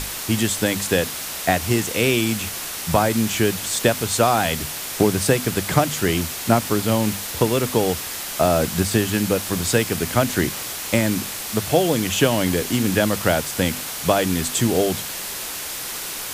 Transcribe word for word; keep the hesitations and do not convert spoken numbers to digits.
He just thinks that at his age, Biden should step aside for the sake of the country, not for his own political uh, decision, but for the sake of the country. And the polling is showing that even Democrats think Biden is too old